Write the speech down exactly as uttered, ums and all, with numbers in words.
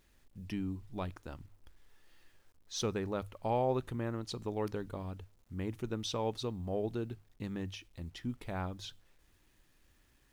do like them. So they left all the commandments of the Lord their God, made for themselves a molded image and two calves,